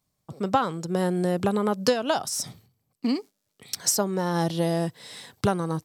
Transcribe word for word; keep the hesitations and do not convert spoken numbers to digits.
med band, men bland annat Dölös. Mm. Som är bland annat